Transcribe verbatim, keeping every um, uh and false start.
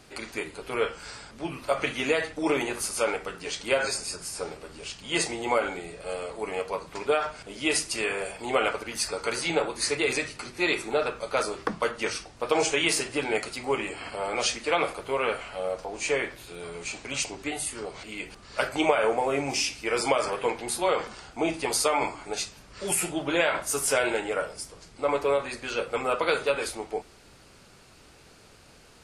критерии, которые будут определять уровень этой социальной поддержки и адресность этой социальной поддержки. Есть минимальный э, уровень оплаты труда, есть э, минимальная потребительская корзина. Вот исходя из этих критериев и надо оказывать поддержку. Потому что есть отдельные категории э, наших ветеранов, которые э, получают э, очень приличную пенсию. И отнимая у малоимущих и размазывая тонким слоем, мы тем самым, значит, усугубляем социальное неравенство. Нам этого надо избежать. Нам надо показывать адресную помощь.